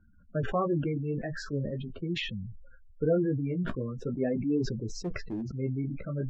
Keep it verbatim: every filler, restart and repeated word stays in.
My father gave me an excellent education, but under the influence of the ideas of the sixties made me become a